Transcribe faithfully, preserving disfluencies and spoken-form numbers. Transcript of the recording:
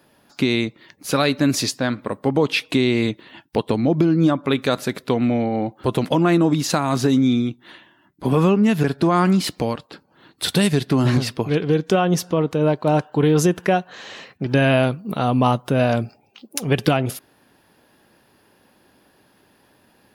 celý ten systém pro pobočky, potom mobilní aplikace k tomu, potom onlineový sázení. Pobavil mě virtuální sport. Co to je virtuální sport? Vir- virtuální sport je taková kuriozitka, kde máte virtuální